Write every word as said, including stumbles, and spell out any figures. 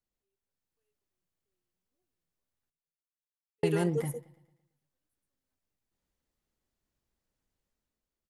Pero Realmente. entonces,